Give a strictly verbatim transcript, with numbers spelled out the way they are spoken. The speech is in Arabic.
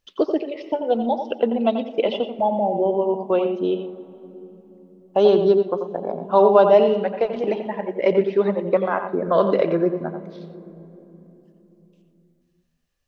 بص كان نفسي أنزل مصر قد ما نفسي أشوف ماما وبابا وإخواتي. هي دي القصة يعني، هو ده المكان اللي احنا هنتقابل فيه وهنتجمع فيه نقضي أجازتنا.